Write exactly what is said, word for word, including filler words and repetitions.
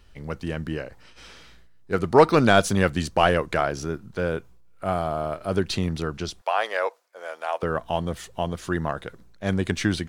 with the N B A. You have the Brooklyn Nets and you have these buyout guys that, that uh, other teams are just buying out and then now they're on the on the free market and they can choose to